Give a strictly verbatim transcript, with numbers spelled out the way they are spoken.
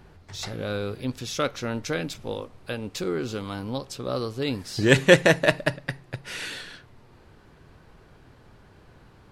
shadow infrastructure and transport and tourism and lots of other things. Yeah.